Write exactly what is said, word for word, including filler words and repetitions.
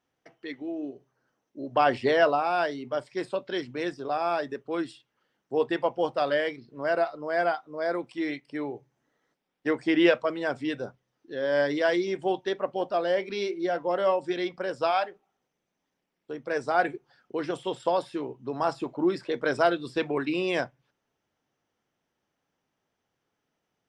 pegou o Bagé lá, e fiquei só três meses lá, e depois voltei para Porto Alegre. Não era, não era, não era o que, que, eu, que eu queria para a minha vida. É, e aí voltei para Porto Alegre e agora eu virei empresário. Sou empresário. Hoje eu sou sócio do Márcio Cruz, que é empresário do Cebolinha.